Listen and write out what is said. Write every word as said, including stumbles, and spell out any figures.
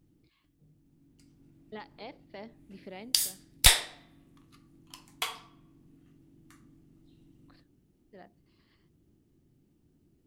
La F di Firenze.